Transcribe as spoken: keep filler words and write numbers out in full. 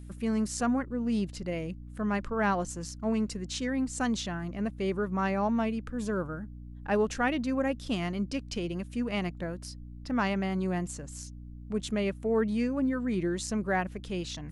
for feeling somewhat relieved today from my paralysis owing to the cheering sunshine and the favor of my almighty preserver, I will try to do what I can in dictating a few anecdotes to my amanuensis, which may afford you and your readers some gratification.